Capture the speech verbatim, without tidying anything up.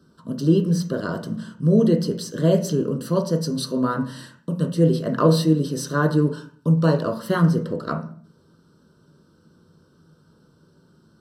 Und Lebensberatung, Modetipps, Rätsel- und Fortsetzungsroman und natürlich ein ausführliches Radio- und bald auch Fernsehprogramm.